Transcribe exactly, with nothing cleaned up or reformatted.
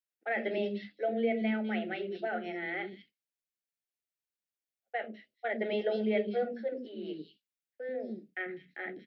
มันอาจจะมีโรงเรียนแนวใหม่มาอีกหรือเปล่าไงนะแบบมันอาจจะมีโรงเรียนเพิ่มขึ้นอีกซึ่งอ่ะอ่ะ